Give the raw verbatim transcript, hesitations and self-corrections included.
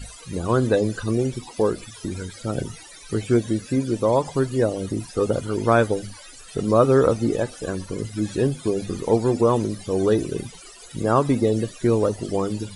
now and then coming to court to see her son, where she was received with all cordiality, so that her rival, the mother of the ex-emperor, whose influence was overwhelming so lately, now began to feel like one